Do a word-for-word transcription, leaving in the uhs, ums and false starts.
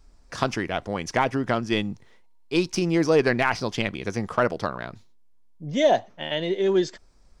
country at that point. Scott Drew comes in eighteen years later, they're national champions. That's an incredible turnaround. Yeah, and it, it was